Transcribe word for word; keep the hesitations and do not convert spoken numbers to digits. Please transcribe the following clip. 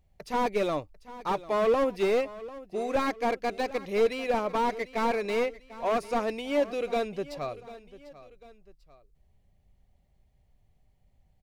पाछा गेलहुँ आ पौलहुँ जे कूड़ा करकटक ढेरी रहबाक कारणे असहनीय दुर्गंध छल।